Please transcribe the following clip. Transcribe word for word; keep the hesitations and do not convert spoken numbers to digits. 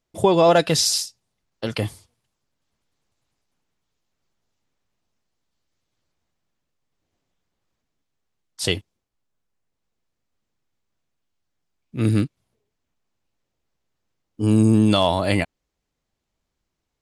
Juego ahora que es... ¿El qué? Sí. Ujú. No, en